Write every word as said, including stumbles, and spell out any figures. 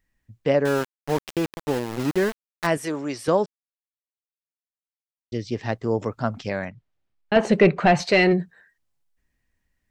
better, more capable leader as a result of you've had to overcome, Karen? That's a good question.